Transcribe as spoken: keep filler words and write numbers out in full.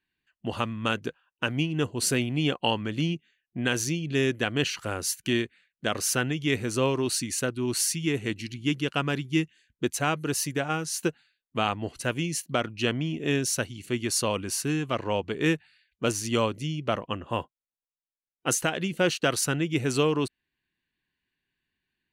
محمد امین حسینی عاملی نزیل دمشق است که در سنه هزار و سیصد و سی هجریه قمریه به تب رسیده است و محتوی است بر جمیع صحیفه ثالثه و رابعه و زیادی بر آنها. از تألیفش در سنه هزار و